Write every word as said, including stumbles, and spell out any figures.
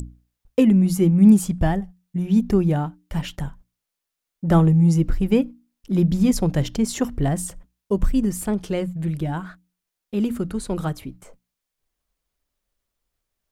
et le musée municipal l'Uitoya Kashta. Dans le musée privé, les billets sont achetés sur place au prix de cinq lev bulgares et les photos sont gratuites.